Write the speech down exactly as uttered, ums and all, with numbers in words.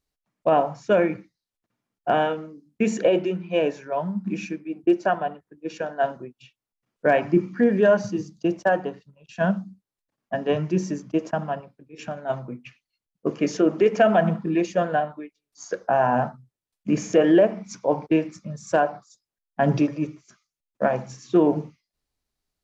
Wow, sorry. Um, this heading here is wrong. It should be data manipulation language, right? The previous is data definition, and then this is data manipulation language. Okay, so data manipulation language is uh, the select, update, insert, and delete, right? So